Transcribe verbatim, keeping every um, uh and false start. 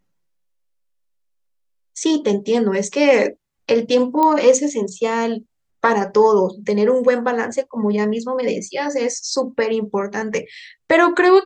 Sí, te entiendo. Es que el tiempo es esencial para todo. Tener un buen balance, como ya mismo me decías, es súper importante. Pero creo